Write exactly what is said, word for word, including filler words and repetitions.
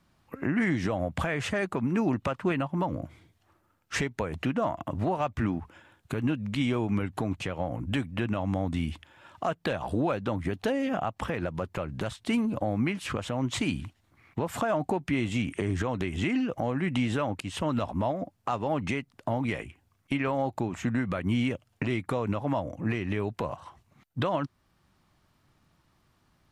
Les gens prêchaient comme nous le patois normand. Je sais pas étonnant, vous rappelez que notre Guillaume le Conquérant, duc de Normandie, a été roi d'Angleterre après la bataille d'Hastings en mille soixante-six. Vos frères en Copiésie et Jean des Îles ont lui disant qu'ils sont normands avant d'être anglais. Ils ont encore su lui bannir les cas normands, les léopards. Dans le